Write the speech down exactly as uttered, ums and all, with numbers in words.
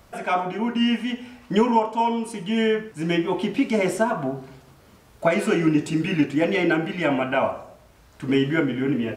Zikarudi rudi hivi, neuroton sijui zime ukipiga hesabu kwa hizo unit mbili tu, yani aina mbili ya madawa tumeibiwa milioni mia